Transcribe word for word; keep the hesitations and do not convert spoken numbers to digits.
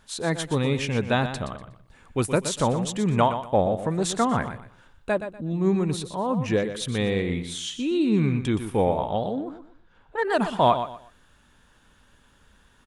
explanation at that time was that stones do not fall from the sky, that luminous objects may seem to fall, and that hot